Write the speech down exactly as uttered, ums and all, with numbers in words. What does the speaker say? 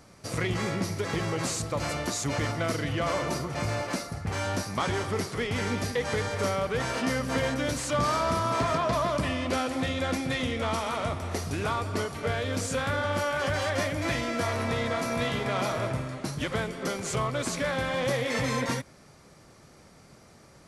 Vrienden in mijn stad zoek ik naar jou, maar je verdween, ik weet dat ik je vinden zou. Nina, Nina, Nina, laat me bij je zijn. Nina, Nina, Nina, je bent mijn zonneschijn.